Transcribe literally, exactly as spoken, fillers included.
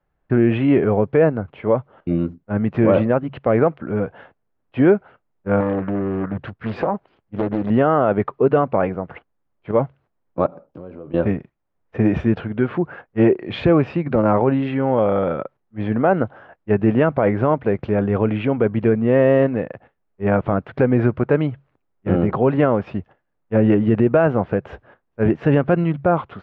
mythologie européenne, tu vois. Hmm. La mythologie Ouais. nordique, par exemple, euh, Dieu, euh, le, le Tout-Puissant, il a des liens avec Odin, par exemple. Tu vois? Ouais. Ouais, je vois bien. C'est c'est- c'est des trucs de fou. Et je sais aussi que dans la religion euh, musulmane, il y a des liens, par exemple, avec les, les religions babyloniennes et euh, enfin toute la Mésopotamie. Il y a des Hmm. gros liens aussi. Il y a, il y a- il y a des bases, en fait. Ça, vi- ça vient pas de nulle part, tout